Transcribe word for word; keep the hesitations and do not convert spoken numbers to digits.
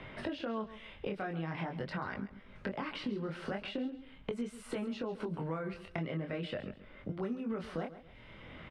Official, if only I had the time. But actually, reflection is essential for growth and innovation. When you reflect,